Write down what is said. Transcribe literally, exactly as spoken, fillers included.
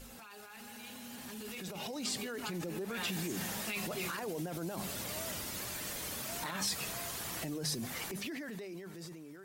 Because the Holy Spirit can deliver to you what I will never know. Ask and listen. If you're here today and you're visiting,